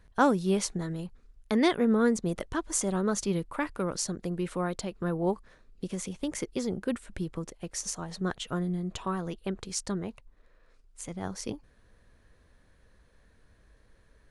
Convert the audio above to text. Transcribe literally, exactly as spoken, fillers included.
Oh yes, Mummy. And that reminds me that Papa said I must eat a cracker or something before I take my walk, because he thinks it isn't good for people to exercise much on an entirely empty stomach, said Elsie.